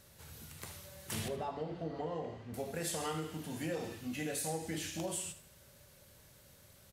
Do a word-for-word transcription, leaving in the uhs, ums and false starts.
Eu vou dar mão com mão e vou pressionar meu cotovelo em direção ao pescoço